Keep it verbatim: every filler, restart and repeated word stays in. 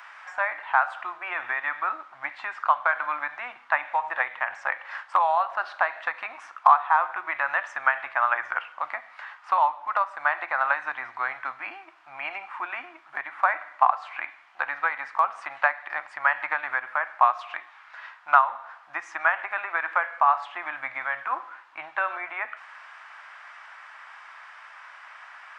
side has to be a variable which is compatible with the type of the right hand side. So all such type checkings are have to be done at semantic analyzer. Okay, so output of semantic analyzer is going to be meaningfully verified parse tree. That is why it is called syntax uh, semantically verified parse tree. Now this semantically verified parse tree will be given to intermediate